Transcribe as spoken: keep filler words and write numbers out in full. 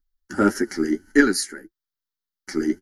perfectly illustrate